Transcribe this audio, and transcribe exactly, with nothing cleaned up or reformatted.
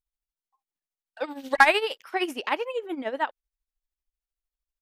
Uh, right? Crazy. I didn't even know that